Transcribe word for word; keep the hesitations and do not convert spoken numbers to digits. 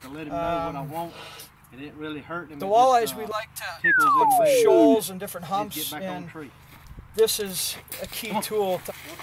to let him know um, what I want. And it really hurt him. The walleyes just, uh, we like to look for shoals and different humps, and this is a key tool. To